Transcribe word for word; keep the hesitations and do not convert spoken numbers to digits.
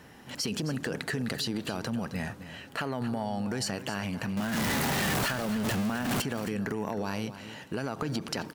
สิ่งที่มันเกิดขึ้นกับชีวิตเราทั้งหมดเนี่ยถ้าเรามองด้วยสายตาแห่งธรรมะถ้าเรามีธรรมะที่เราเรียนรู้เอาไว้แล้วเราก็หยิบจับ